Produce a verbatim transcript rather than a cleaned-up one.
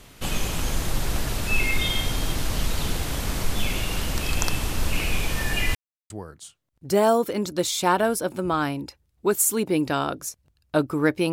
Words. Delve into the shadows of the mind with Sleeping Dogs, a gripping